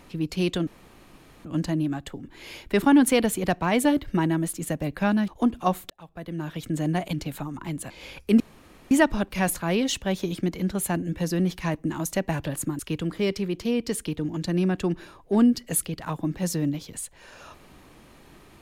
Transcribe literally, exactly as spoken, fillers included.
Kreativität und Unternehmertum. Wir freuen uns sehr, dass ihr dabei seid. Mein Name ist Isabel Körner und oft auch bei dem Nachrichtensender N T V im Einsatz. In dieser Podcast-Reihe spreche ich mit interessanten Persönlichkeiten aus der Bertelsmann. Es geht um Kreativität, es geht um Unternehmertum und es geht auch um Persönliches.